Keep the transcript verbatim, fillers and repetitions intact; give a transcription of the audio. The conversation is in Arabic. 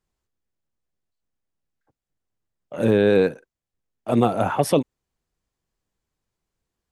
آه، انا حصل